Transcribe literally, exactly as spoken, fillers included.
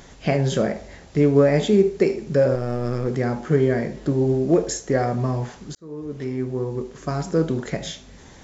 hands right, they will actually take the their prey right towards their mouth so they will faster to catch